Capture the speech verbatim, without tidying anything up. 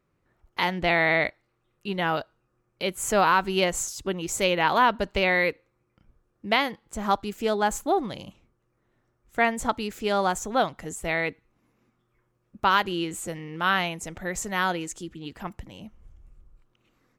and they're, you know, it's so obvious when you say it out loud, but they're meant to help you feel less lonely. Friends help you feel less alone because their bodies and minds and personalities keeping you company.